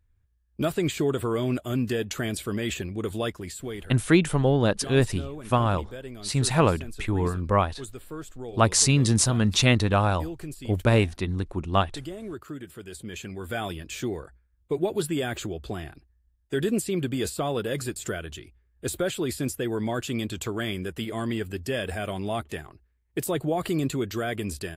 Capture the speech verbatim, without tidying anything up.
Nothing short of her own undead transformation would have likely swayed her. And freed from all that's earthy, vile, seems hallowed, pure and bright, like scenes in some enchanted isle, or bathed in liquid light. The gang recruited for this mission were valiant, sure, but what was the actual plan? There didn't seem to be a solid exit strategy, especially since they were marching into terrain that the Army of the Dead had on lockdown. It's like walking into a dragon's den.